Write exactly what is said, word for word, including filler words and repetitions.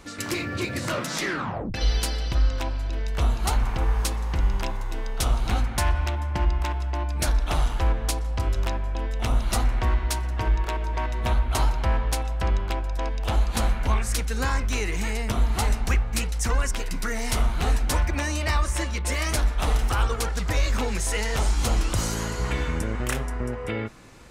The line, get ahead. Uh-huh. With big toys, getting bread. Uh-huh. Work a million hours till you're dead. Uh-huh. Follow what the big homie says. Uh-huh.